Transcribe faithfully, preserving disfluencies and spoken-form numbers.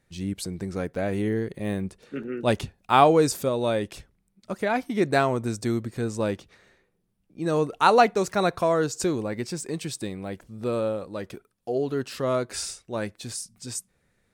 Jeeps and things like that here. And mm-hmm. like, I always felt like, okay, I can get down with this dude because like, you know, I like those kind of cars too. Like, it's just interesting. Like the, like older trucks, like just, just